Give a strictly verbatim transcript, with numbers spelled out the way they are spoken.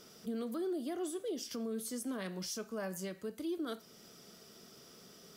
Новини. Я розумію, що ми усі знаємо, що Клавдія Петрівна